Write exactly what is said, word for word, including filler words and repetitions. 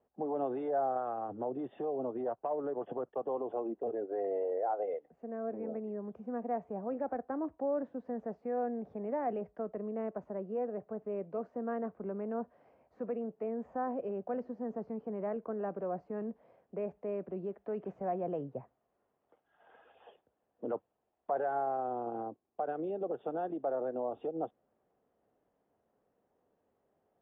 Muy buenos días, Mauricio. Buenos días, Paula, y por supuesto a todos los auditores de A D N. Senador, bienvenido. Muchísimas gracias. Oiga, partamos por su sensación general. Esto termina de pasar ayer, después de dos semanas por lo menos súper intensas. Eh, ¿Cuál es su sensación general con la aprobación de este proyecto y que se vaya a ley ya? Bueno, para, para mí en lo personal y para Renovación Nacional,